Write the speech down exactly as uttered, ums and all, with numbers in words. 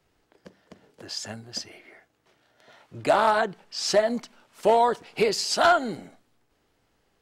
to send the Savior. God sent forth his Son